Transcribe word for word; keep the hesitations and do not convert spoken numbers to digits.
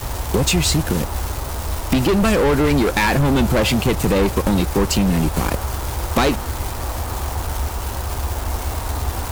What's your secret? Begin by ordering your at-home impression kit today for only fourteen ninety-five. Bye.